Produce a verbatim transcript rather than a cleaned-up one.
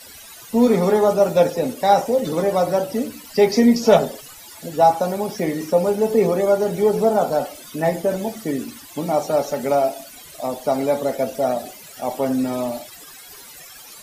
Tour Hiware बाजार दर्शन काय असं हिवरे बाजारची शैक्षणिक सहल. जाताना मग शिर्डी समजलं तर हिवरे बाजार दिवसभर राहतात, नाहीतर मग शिर्डी. म्हणून असा सगळा चांगल्या प्रकारचा आपण